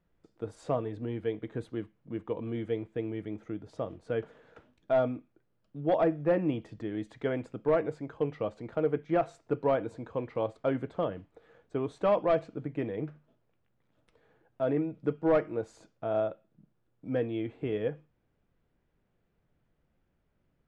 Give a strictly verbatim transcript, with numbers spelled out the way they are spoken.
the sun is moving because we've we've got a moving thing moving through the sun. So um, what I then need to do is to go into the brightness and contrast and kind of adjust the brightness and contrast over time. So we'll start right at the beginning, and in the brightness uh, menu here,